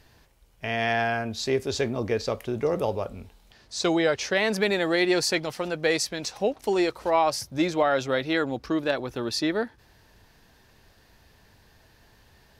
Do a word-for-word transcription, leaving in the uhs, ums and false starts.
and see if the signal gets up to the doorbell button. So we are transmitting a radio signal from the basement, hopefully across these wires right here, and we'll prove that with the receiver.